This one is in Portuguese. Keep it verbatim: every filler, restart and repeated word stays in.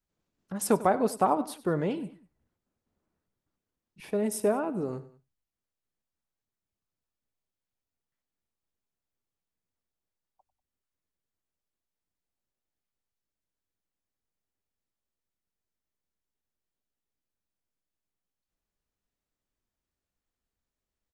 Ah, seu pai gostava do Superman? Diferenciado.